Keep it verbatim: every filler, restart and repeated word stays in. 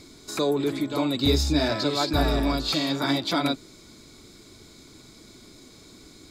Soul if you don't get snapped. Till I got it one chance, I ain't tryna